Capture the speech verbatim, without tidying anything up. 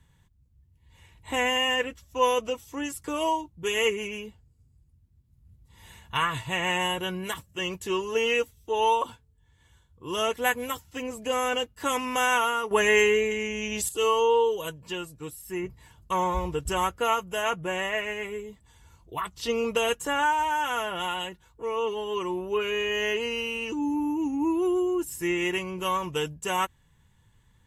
Headed for the Frisco Bay. I had a nothing to live for. Look like nothing's gonna come my way. So I just go sit on the dock of the bay, watching the tide roll away. Ooh, sitting on the dock.